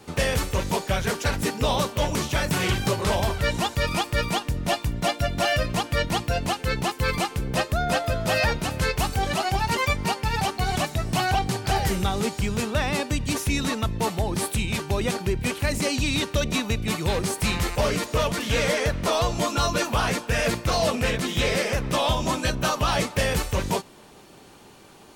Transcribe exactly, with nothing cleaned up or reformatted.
Дехто покаже в черці дно, тому щастя і добро. Налетіли лебеді, сіли на помості, бо як вип'ють хазяї, тоді вип'ють гості. Ой, хто б'є, тому наливайте, хто не б'є, тому не давайте. Хто